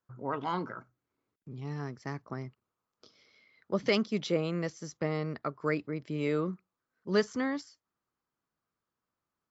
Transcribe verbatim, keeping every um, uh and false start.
or longer. Yeah, exactly. Well, thank you, Jane. This has been a great review. Listeners,